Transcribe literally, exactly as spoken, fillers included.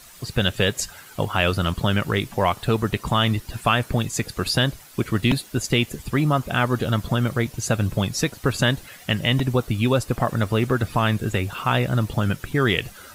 benefits. Ohio's unemployment rate for October declined to five point six percent, which reduced the state's three-month average unemployment rate to seven point six percent and ended what the U S Department of Labor defines as a high unemployment period.